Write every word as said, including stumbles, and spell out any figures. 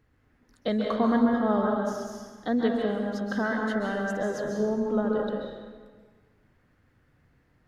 In common parlance, endotherms are characterized as warm-blooded.